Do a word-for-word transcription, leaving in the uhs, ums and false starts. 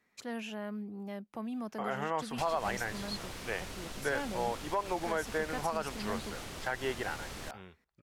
Myślę, że pomimo tego, że rzeczywiście 화가 많이 나 있었어요. 네. 근데 어, 이번 녹음할 때는 화가 좀 줄었어요. 자기 얘기를 안 하니까. 음.